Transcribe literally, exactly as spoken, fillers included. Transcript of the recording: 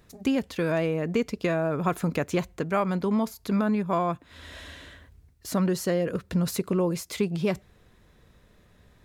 Det tror jag är, det tycker jag har funkat jättebra, men då måste man ju ha, som du säger, uppnå psykologisk trygghet.